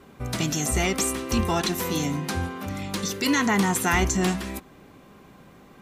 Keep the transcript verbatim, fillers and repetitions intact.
wenn dir selbst die Worte fehlen. Ich bin an deiner Seite.